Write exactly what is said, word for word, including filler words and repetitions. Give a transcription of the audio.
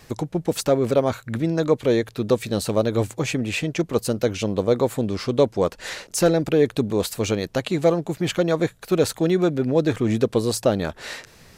wykupu powstały w ramach gminnego projektu dofinansowanego w osiemdziesięciu procentach Rządowego Funduszu Dopłat. Celem projektu było stworzenie takich warunków mieszkaniowych, które skłoniłyby młodych ludzi do pozostania.